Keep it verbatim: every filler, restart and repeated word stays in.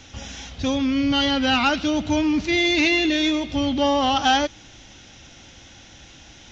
ثم يبعثكم فيه ليقضى